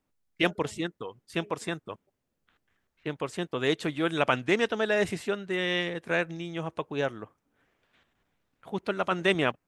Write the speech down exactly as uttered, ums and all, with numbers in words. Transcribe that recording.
cien por ciento, cien por ciento, cien por ciento. De hecho, yo en la pandemia tomé la decisión de traer niños para cuidarlos. Justo en la pandemia.